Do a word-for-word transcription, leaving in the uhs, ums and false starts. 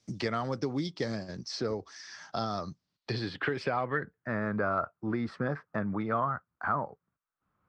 get on with the weekend. So um, this is Chris Albert and uh, Lee Smith, and we are out.